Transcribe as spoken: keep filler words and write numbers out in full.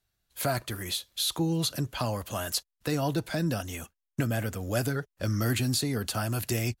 Factories, schools, and power plants, they all depend on you. No matter the weather, emergency, or time of day,